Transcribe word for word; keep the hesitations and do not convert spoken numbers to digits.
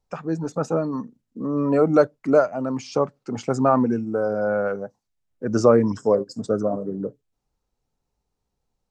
تفتح بيزنس مثلا، م، يقول لك لا انا مش شرط، مش لازم اعمل ال- الديزاين كويس، مش لازم اعمل ال-